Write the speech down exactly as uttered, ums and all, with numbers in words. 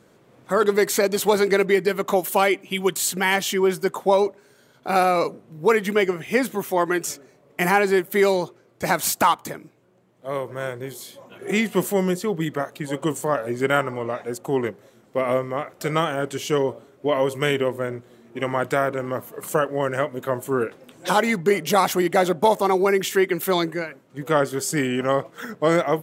Hrgovic said this wasn't going to be a difficult fight. He would smash you, is the quote. Uh, what did you make of his performance, and how does it feel to have stopped him? Oh, man, his, his performance, he'll be back. He's a good fighter. He's an animal, like let's call him. But um, tonight I had to show what I was made of, and you know, my dad and my Frank Warren helped me come through it. How do you beat Joshua? You guys are both on a winning streak and feeling good. You guys will see, you know. I've